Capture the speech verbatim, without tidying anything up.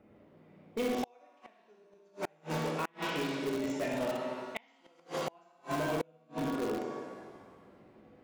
Important capital goods prices were unchanged in December, as was the cost of motor vehicles.